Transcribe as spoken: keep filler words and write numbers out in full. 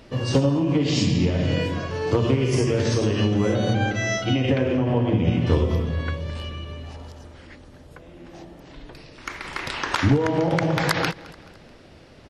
Sono lunghe ciglia, protese verso le nuvole, in eterno movimento. L'uomo